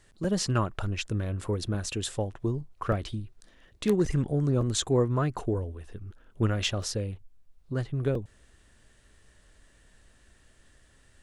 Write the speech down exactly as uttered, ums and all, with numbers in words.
"Let us not punish the man for his master's fault, Will," cried he. "Deal with him only on the score of my quarrel with him, when I shall say, 'Let him go.'"